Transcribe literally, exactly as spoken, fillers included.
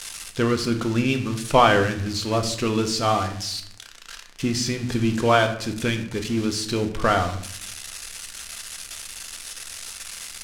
There was a gleam of fire in his lustreless eyes. He seemed to be glad to think that he was still proud.